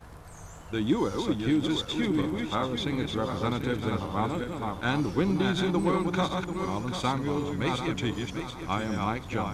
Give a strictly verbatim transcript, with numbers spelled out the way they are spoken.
The U S accuses Cuba of harassing its representatives in Havana and Wendy's in the World Cup. Alan Samuels, Mace Ortiz. I am Mike John.